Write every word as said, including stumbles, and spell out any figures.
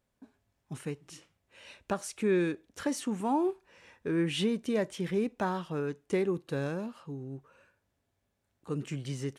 en fait. Parce que très souvent, euh, j'ai été attirée par euh, tel auteur, ou, comme tu le disais